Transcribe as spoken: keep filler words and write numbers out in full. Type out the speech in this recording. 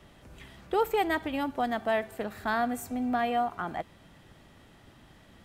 توفي نابليون بونابرت في الخامس من مايو عام